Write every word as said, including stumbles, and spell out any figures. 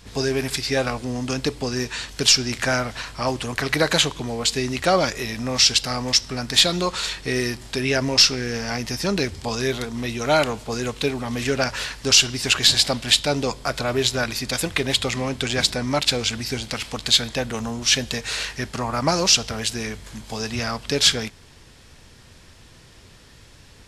pode beneficiar a algún doente, pode perxudicar a outro. En calquera caso, como vostede indicaba, eh, nos estábamos plantexando, eh, teríamos eh, a intención de poder mellorar ou poder obter unha mellora dos servizos que se están prestando a través da licitación, que nestos momentos ya está en marcha, dos servizos de transporte sanitario non urxente eh, programados, a través de, podería obterse